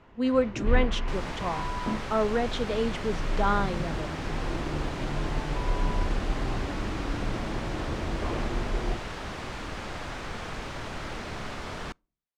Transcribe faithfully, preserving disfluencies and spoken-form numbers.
We were drenched with tar. Our wretched age was dying of it.